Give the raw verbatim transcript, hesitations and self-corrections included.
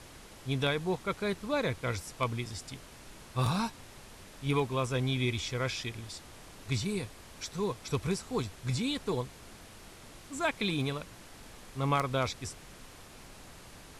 Не дай бог, какая тварь окажется поблизости. А? Его глаза неверяще расширились. Где? Что? Что происходит? Где это он? Заклинило. На мордашке